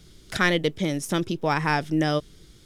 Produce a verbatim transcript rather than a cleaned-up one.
kind of depends. Some people I have no